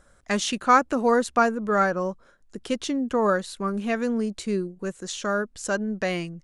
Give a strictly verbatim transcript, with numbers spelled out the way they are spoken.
As she caught the horse by the bridle, the kitchen door swung heavily to with a sharp, sudden bang,